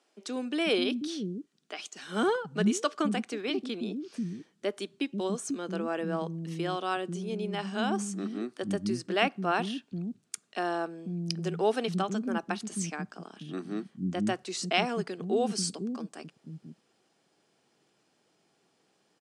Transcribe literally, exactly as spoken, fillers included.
Toen bleek... dacht, huh? Maar die stopcontacten werken niet. Dat die piepels, maar er waren wel veel rare dingen in dat huis, mm-hmm. dat dat dus blijkbaar... Um, de oven heeft altijd een aparte schakelaar. Mm-hmm. Dat dat dus eigenlijk een ovenstopcontact